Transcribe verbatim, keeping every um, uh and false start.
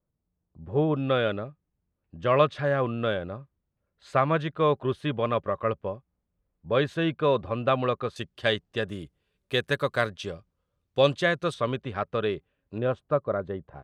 ଭୂ ଉନ୍ନୟନ, ଜଳଛାୟା ଉନ୍ନୟନ, ସାମାଜିକ ଓ କୃଷି ବନ ପ୍ରକଳ୍ପ, ବୈଷୟିକ ଓ ଧନ୍ଦାମୂଳକ ଶିକ୍ଷା ଇତ୍ୟାଦି କେତେକ କାର୍ଯ୍ୟ ପଞ୍ଚାୟତ ସମିତି ହାତରେ ନ୍ୟସ୍ତ କରାଯାଇଥାଏ ।